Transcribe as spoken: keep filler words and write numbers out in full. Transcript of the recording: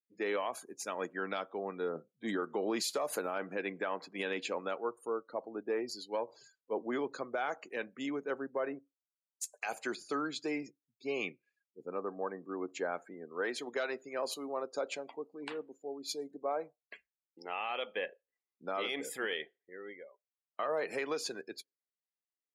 day off. It's not like you're not going to do your goalie stuff, and I'm heading down to the N H L Network for a couple of days as well. But we will come back and be with everybody after Thursday's game with another Morning Brew with Jaffe and Razor. We got anything else we want to touch on quickly here before we say goodbye? Not a bit. Not Game a bit. three. Here we go. All right. Hey, listen, it's